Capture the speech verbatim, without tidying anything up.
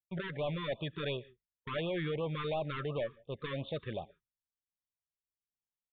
ଗ୍ରାମ ଅତୀତରେ ପାୟୋୟୋରମାଲା ନାଡୁର ଏକ ଅଂଶ ଥିଲା।